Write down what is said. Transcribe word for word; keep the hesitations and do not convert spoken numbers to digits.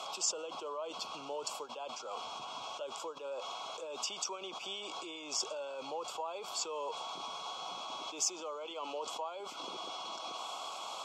to select the right mode for that drone. Like for the uh, T twenty P is uh, mode five, so this is already on mode five.